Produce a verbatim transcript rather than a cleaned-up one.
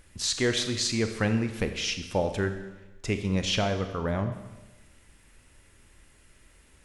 Scarcely see a friendly face, she faltered, taking a shy look around.